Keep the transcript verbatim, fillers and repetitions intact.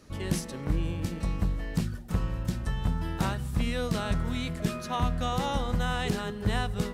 Kiss to me. I feel like we could talk all night. I never